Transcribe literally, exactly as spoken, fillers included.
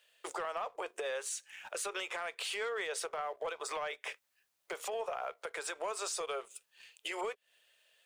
I've grown up with this, I'm suddenly kind of curious about what it was like before that, because it was a sort of, you would